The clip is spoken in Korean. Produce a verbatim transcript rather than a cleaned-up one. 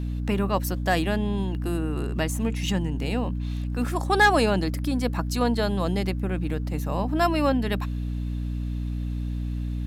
배려가 없었다 이런 그 말씀을 주셨는데요. 그 호남 의원들 특히 이제 박지원 전 원내대표를 비롯해서 호남 의원들의